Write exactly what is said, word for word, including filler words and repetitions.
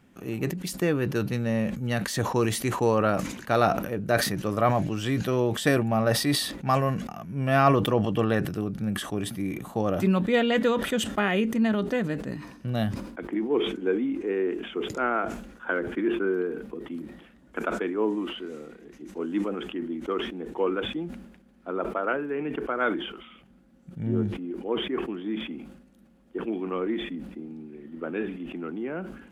Γιατί πιστεύετε ότι είναι μια ξεχωριστή χώρα? Καλά, εντάξει, το δράμα που ζει το ξέρουμε, αλλά εσείς μάλλον με άλλο τρόπο το λέτε ότι είναι ξεχωριστή χώρα. Την οποία λέτε όποιος πάει την ερωτεύεται. Ναι. Ακριβώς, δηλαδή ε, σωστά χαρακτηρίσατε ότι κατά περιόδους ε, ο Λίβανος και η Αιγυπτός είναι κόλαση, αλλά παράλληλα είναι και παράδεισος. Mm. Διότι όσοι έχουν ζήσει και έχουν γνωρίσει την λιβανέζικη κοινωνία